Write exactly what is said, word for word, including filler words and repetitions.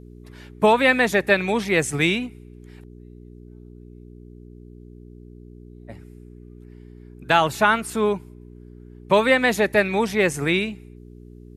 Povieme, že ten muž je zlý, dal šancu, povieme, že ten muž je zlý,